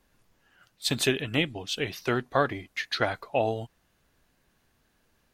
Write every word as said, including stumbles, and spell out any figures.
Since it enables a third party to track all